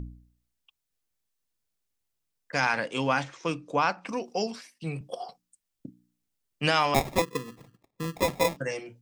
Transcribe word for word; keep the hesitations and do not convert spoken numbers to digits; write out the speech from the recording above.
Cara, eu acho que foi quatro ou cinco. Não, é cinco é o prêmio.